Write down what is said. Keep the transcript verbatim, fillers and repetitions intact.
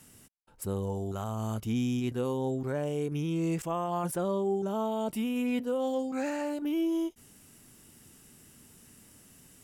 So la ti do re mi fa so la ti do re mi.